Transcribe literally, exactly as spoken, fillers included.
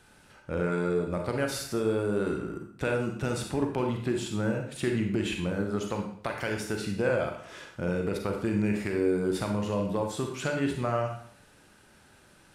Natomiast ten, ten spór polityczny chcielibyśmy, zresztą taka jest też idea bezpartyjnych samorządowców, przenieść na